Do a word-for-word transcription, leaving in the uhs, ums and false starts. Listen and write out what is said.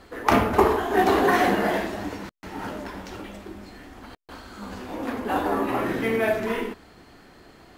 Lagi lagi.